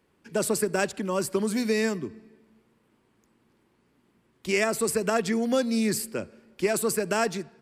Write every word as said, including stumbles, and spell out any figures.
da sociedade que nós estamos vivendo, que é a sociedade humanista, que é a sociedade